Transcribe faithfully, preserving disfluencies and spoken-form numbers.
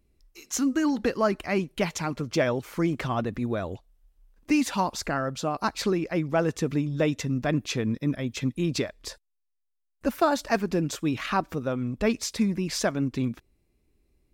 It's a little bit like a get-out-of-jail-free card, if you will. These heart scarabs are actually a relatively late invention in ancient Egypt. The first evidence we have for them dates to the seventeenth.